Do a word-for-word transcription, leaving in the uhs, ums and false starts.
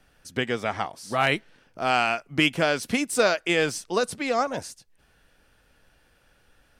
as big as a house. Right. Uh, because pizza is, let's be honest,